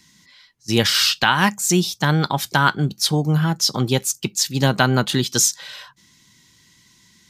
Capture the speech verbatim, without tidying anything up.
sehr stark sich dann auf Daten bezogen hat. Und jetzt gibt's wieder dann natürlich das